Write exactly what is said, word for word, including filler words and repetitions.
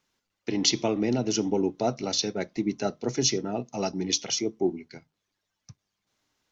Principalment ha desenvolupat la seva activitat professional a l'administració pública.